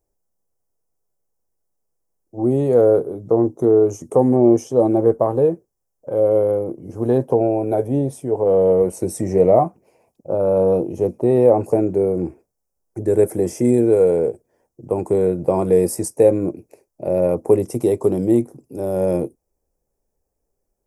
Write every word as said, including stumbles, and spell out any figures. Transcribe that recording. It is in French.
Oui, euh, donc euh, je- comme euh, je en avais parlé, euh, je voulais ton avis sur euh, ce sujet-là. Euh, j'étais en train de, de réfléchir euh, donc euh, dans les systèmes euh, politiques et économiques. euh,